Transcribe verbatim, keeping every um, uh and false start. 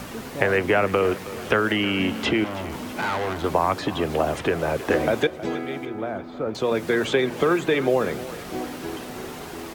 and they've got about thirty-two hours of oxygen left in that thing. At this point, maybe less. And so, like they were saying, Thursday morning,